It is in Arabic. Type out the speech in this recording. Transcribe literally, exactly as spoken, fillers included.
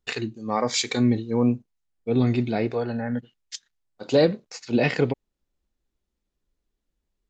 داخل بمعرفش كام مليون، يلا نجيب لعيبه ولا نعمل، هتلاقي في الاخر